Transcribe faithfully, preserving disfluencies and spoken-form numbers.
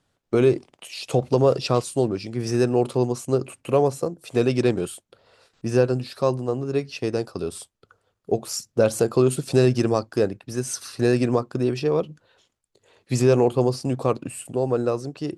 Böyle ş- toplama şansın olmuyor. Çünkü vizelerin ortalamasını tutturamazsan finale giremiyorsun. Vizelerden düşük aldığın anda direkt şeyden kalıyorsun. O kıs- dersten kalıyorsun, finale girme hakkı, yani bize s- finale girme hakkı diye bir şey var. Vizelerin ortalamasının yukarıda üstünde olman lazım ki